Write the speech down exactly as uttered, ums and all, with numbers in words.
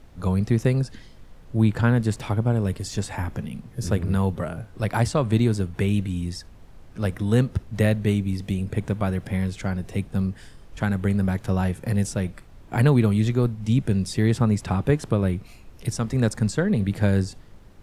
going through things, we kind of just talk about it like it's just happening. It's mm-hmm. like, no, bruh. Like, I saw videos of babies, like limp, dead babies being picked up by their parents, trying to take them, trying to bring them back to life. And it's like, I know we don't usually go deep and serious on these topics, but like, it's something that's concerning because